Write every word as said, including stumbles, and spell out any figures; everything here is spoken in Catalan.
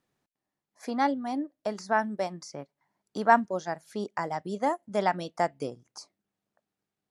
Finalment els van vèncer i van posar fi a la vida de la meitat d'ells.